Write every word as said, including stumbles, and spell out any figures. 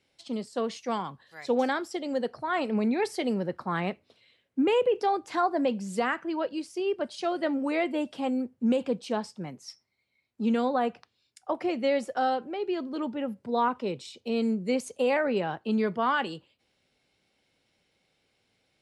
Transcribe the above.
is so strong. Right. So when I'm sitting with a client and when you're sitting with a client, maybe don't tell them exactly what you see, but show them where they can make adjustments. You know, like, okay, there's uh, maybe a little bit of blockage in this area in your body.